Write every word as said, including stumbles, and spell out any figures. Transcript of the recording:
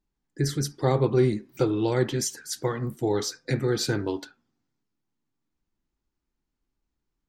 This was probably the largest Spartan force ever assembled.